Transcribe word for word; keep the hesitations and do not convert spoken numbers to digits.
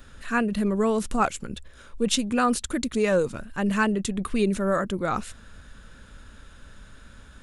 handed him a roll of parchment, which he glanced critically over and handed to the Queen for her autograph.